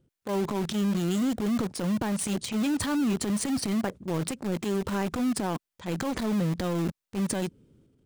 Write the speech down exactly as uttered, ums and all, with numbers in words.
報告建議醫管局總辦事處應參與晉升選拔和職位調派工作，提高透明度，並在